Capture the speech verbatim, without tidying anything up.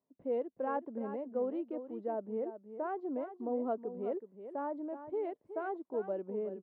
फेर प्रात भेने गौरी के पूजा भेल, साँझ में मौहक भेल, साँझ में फेर साँझ कोबर भेल।